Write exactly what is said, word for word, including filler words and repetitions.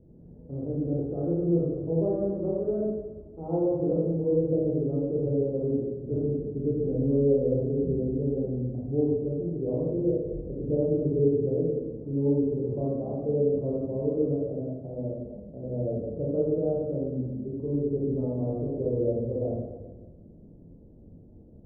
And I think we better start it with a full-back line. Would that be right? Ah, well, see, that's the way the thing is, is that's the thing in every position, position anyway, and the rest of your creation, and I suppose, listen, to be honest with you, it depends on the day of play. You know, you could have a hard back day and a hard forward and a, and a, and a, and a kick-out set, and equally you could be man market the other end, but uh,